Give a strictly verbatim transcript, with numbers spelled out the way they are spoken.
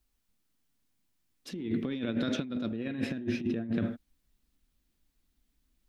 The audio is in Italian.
Sì, poi in realtà ci è andata bene, siamo riusciti anche a